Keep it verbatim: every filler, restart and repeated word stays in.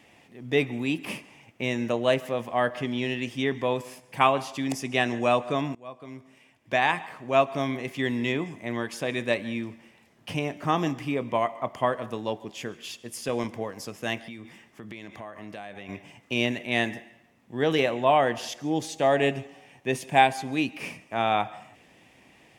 Big week in the life of our community here. Both college students, again, welcome. Welcome back. Welcome if you're new, and we're excited that you can't come and be a, bar, a part of the local church. It's so important, so thank you for being a part and diving in. And really at large, school started this past week. Uh,